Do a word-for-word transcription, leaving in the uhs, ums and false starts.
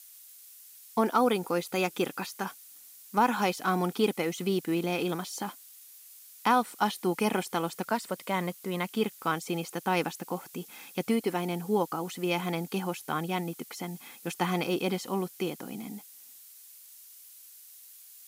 On aurinkoista ja kirkasta. Varhaisaamun kirpeys viipyilee ilmassa. Alf astuu kerrostalosta kasvot käännettyinä kirkkaan sinistä taivasta kohti, ja tyytyväinen huokaus vie hänen kehostaan jännityksen, josta hän ei edes ollut tietoinen.